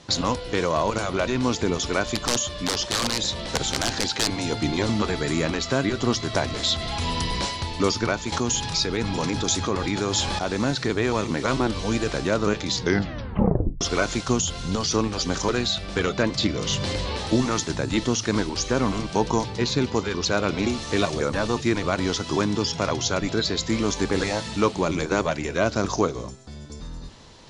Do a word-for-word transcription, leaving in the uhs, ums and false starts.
no, pero ahora hablaremos de los gráficos, los clones, personajes que en mi opinión no deberían estar y otros detalles. Los gráficos, se ven bonitos y coloridos, además que veo al Mega Man muy detallado equis de. Los gráficos, no son los mejores, pero tan chidos. Unos detallitos que me gustaron un poco, es el poder usar al Mii, el ahueonado tiene varios atuendos para usar y tres estilos de pelea, lo cual le da variedad al juego.